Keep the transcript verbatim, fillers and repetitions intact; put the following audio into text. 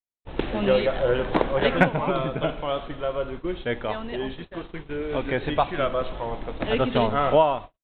On est... euh, regardez sur le truc là-bas de gauche. D'accord. Et, et jusqu'au truc de... Ok, c'est parti. Là-bas, je crois. Attention, trois.